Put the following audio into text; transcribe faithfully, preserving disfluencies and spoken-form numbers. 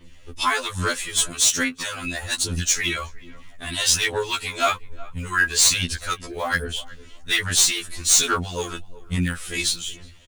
The pile of refuse went straight down on the heads of the trio, and as they were looking up, in order to see to cut the wires, they received considerable load in their faces.